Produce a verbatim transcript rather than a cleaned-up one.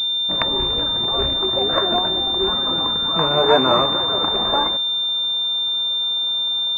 Ja, genau.